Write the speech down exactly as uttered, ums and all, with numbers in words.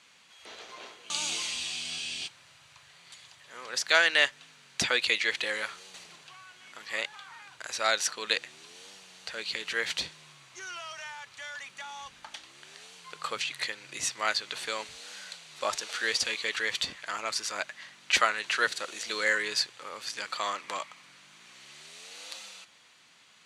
Oh, let's go in the Tokyo Drift area. Okay, that's what I just called it, Tokyo Drift. Of course, you can. This reminds me of the film Fast and Furious Tokyo Drift, and I love just like trying to drift up these little areas. Obviously, I can't, but